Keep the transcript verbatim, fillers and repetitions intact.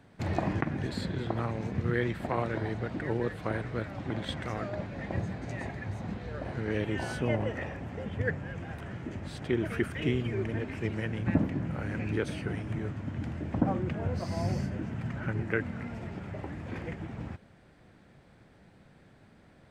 This is now very far away, but our firework will start very soon. Still fifteen minutes remaining. I am just showing you one hundred